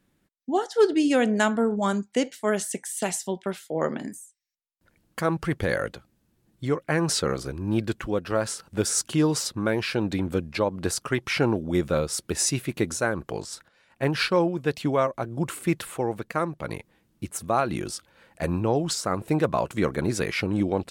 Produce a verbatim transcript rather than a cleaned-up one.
What would be your number one tip for a successful performance? Come prepared. Your answers need to address the skills mentioned in the job description with uh, specific examples and show that you are a good fit for the company, its values, and know something about the organization you want